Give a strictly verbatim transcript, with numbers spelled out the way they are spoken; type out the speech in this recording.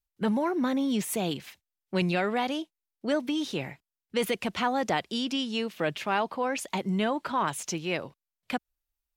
the more money you save. When you're ready, we'll be here. Visit capella dot e d u for a trial course at no cost to you.